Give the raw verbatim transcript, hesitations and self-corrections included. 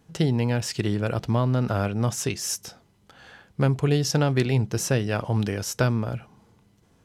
Tidningar skriver att mannen är nazist. Men poliserna vill inte säga om det stämmer.